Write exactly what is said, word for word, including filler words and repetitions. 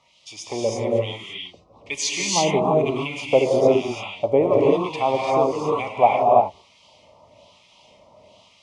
Just let me free. It's streamlined aluminum spread design, available in metallic silver and matte black.